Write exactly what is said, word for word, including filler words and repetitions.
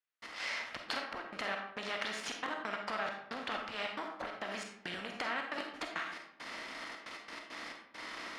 Purtroppo l'intera famiglia cristiana non ha ancora raggiunto appieno questa visibile unità nella verità.